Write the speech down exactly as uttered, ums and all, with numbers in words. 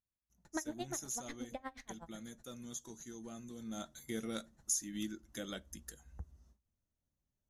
Según se sabe, el planeta no escogió bando en la Guerra Civil Galáctica.